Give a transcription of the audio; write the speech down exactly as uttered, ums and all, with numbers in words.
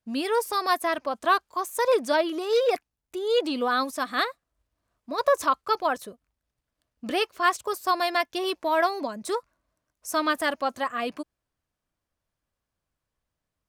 मेरो समाचारपत्र कसरी जहिल्यै यति ढिलो आउँछ हँ? म त छक्क पर्छु। ब्रेकफास्टको समयमा केही पढौँ भन्छु, समाचारपत्र आइपुग्दैन।